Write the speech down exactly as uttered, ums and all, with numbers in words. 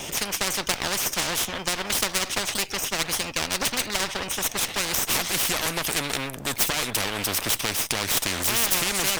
beziehungsweise da austauschen. Und warum ich da Wert drauf lege, das sage ich Ihnen gerne dann im Laufe unseres Gesprächs. Habe ich hier auch noch im, im zweiten Teil unseres Gesprächs gleich stehen. Systeme